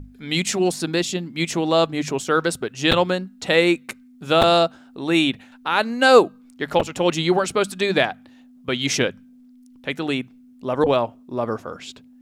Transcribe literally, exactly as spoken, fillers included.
mutual submission, mutual love, mutual service. But gentlemen, take the lead. I know your culture told you you weren't supposed to do that, but you should. Take the lead. Love her well. Love her first.